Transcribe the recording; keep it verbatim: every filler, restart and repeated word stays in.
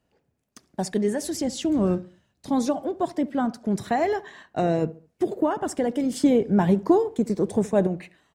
parce que des associations euh, transgenres ont porté plainte contre elle. Euh, pourquoi ? Parce qu'elle a qualifié Mariko, qui était autrefois donc